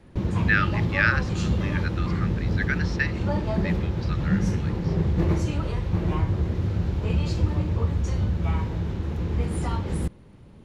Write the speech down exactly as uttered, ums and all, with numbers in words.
Now, if you ask most leaders at those companies, they're gonna say they focus on their employees.